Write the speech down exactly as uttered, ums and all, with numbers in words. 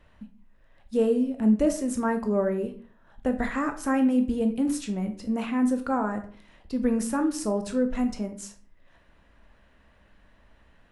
Yea, and this is my glory, that perhaps I may be an instrument in the hands of God to bring some soul to repentance.